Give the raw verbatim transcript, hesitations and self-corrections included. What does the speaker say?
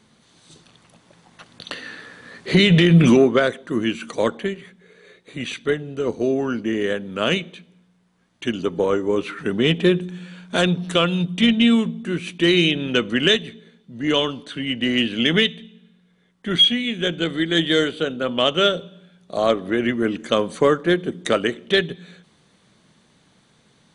He didn't go back to his cottage. He spent the whole day and night till the boy was cremated and continued to stay in the village beyond three days limit to see that the villagers and the mother are very well comforted, collected,